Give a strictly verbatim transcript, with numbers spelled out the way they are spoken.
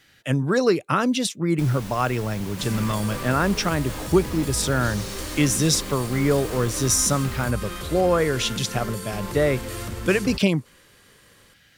And really, I'm just reading her body language in the moment, and I'm trying to quickly discern, is this for real, or is this some kind of a ploy, or is she just having a bad day? But it became